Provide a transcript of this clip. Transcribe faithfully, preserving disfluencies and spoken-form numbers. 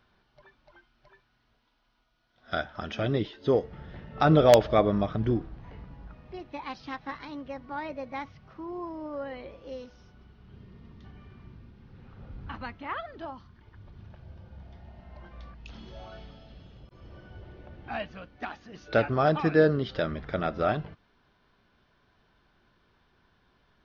Äh, anscheinend nicht. So, andere Aufgabe machen, du. Bitte erschaffe ein Gebäude, das cool ist. Aber gern doch. Also das ist... Das meinte der nicht damit, kann das sein?